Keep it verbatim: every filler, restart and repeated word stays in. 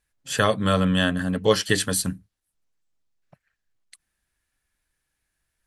Şey yapmayalım yani, hani boş geçmesin.